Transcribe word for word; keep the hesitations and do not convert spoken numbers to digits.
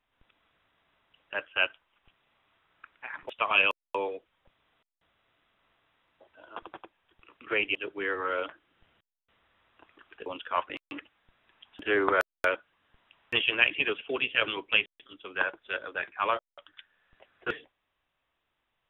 That's that Apple style uh, gradient that we're uh, the one's copying. To uh, finishing that, you see those forty-seven replacements of that uh, of that color. This